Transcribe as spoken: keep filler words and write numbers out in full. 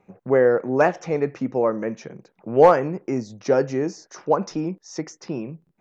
where left-handed people are mentioned. One is Judges twenty sixteen,